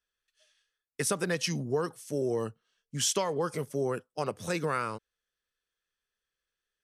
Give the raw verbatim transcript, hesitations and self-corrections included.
It's something that you work for. You start working for it on a playground.